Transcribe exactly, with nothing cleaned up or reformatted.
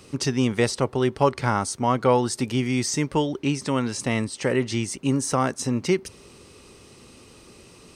To the Investopoly podcast. My goal is to give you simple, easy to understand strategies, insights and tips